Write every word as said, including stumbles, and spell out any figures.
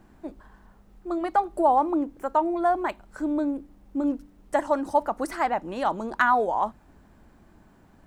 มึงไม่ต้องกลัวว่ามึงจะต้องเริ่มใหม่คือมึงมึงจะทนคบกับผู้ชายแบบนี้หรอมึงเอาเหรอ